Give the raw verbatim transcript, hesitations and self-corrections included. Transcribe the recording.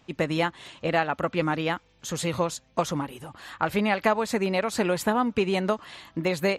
y pedía era la propia María, sus hijos o su marido. Al fin y al cabo, ese dinero se lo estaban pidiendo desde